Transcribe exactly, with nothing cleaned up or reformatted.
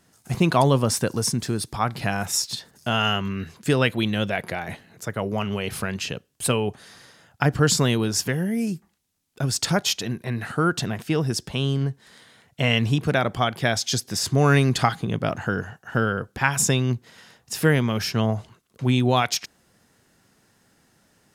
I think all of us that listen to his podcast um, feel like we know that guy. It's like a one-way friendship. So I personally was very, I was touched and, and hurt, and I feel his pain. And he put out a podcast just this morning talking about her, her passing. It's very emotional. We watched